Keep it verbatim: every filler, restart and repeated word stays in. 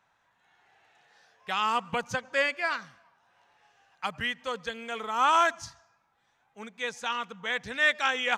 क्या आप बच सकते हैं क्या? अभी तो जंगल राज उनके साथ बैठने का ये